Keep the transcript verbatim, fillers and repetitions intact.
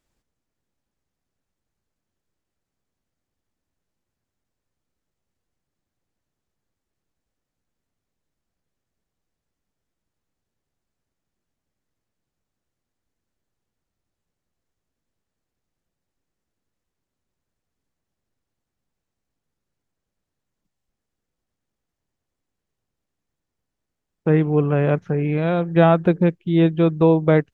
सही बोल रहा है यार, सही है। अब जहाँ तक है कि ये जो दो बैठ